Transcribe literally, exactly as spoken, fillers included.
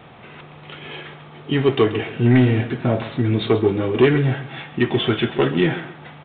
И в итоге, имея пятнадцать минут свободного времени и кусочек фольги,